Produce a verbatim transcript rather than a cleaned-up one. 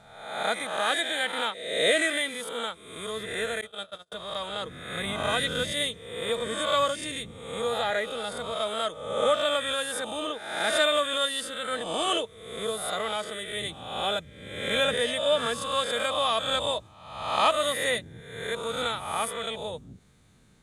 ప్రతి ప్రాజెక్టు కట్టినా ఏ నిర్ణయం తీసుకున్నా ఈ రోజు పేద రైతులంతా నష్టపోతా ఉన్నారు. మరి ఈ ప్రాజెక్టులు వచ్చినాయి, ఈ యొక్క విద్యుత్ టవర్ వచ్చింది, ఈ రోజు ఆ రైతులు నష్టపోతా ఉన్నారు. కోట్లలో విలువ చేసే భూములు, లక్షలలో విలువ చేసేటటువంటి భూములు ఈ రోజు సర్వనాశనం అయిపోయినాయి. వాళ్ళ పిల్లల పెళ్లికో, మంచికో, చెడ్డకో, అప్పులకో ఆపదొస్తే రేపు పొద్దున హాస్పిటల్కో